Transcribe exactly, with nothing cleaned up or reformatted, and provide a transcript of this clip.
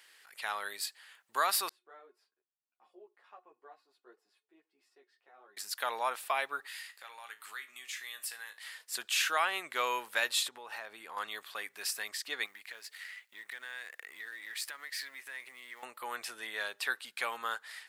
calories. Brussels sprouts, a whole cup of Brussels sprouts is fifty-six calories. It's got a lot of fiber, got a lot of great nutrients in it. So try and go vegetable heavy on your plate this Thanksgiving, because you're gonna your your stomach's gonna be thanking you. You won't go into the uh, turkey coma,